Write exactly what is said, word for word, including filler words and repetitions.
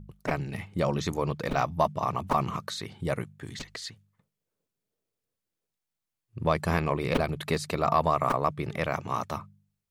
tänne ja olisi voinut elää vapaana vanhaksi ja ryppyiseksi. Vaikka hän oli elänyt keskellä avaraa Lapin erämaata,